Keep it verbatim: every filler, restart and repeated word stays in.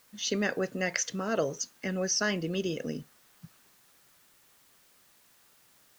She met with Next Models and was signed immediately.